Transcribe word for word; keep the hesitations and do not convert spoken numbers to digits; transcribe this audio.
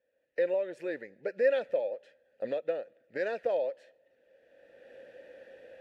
and longest living. But then I thought, I'm not done. Then I thought,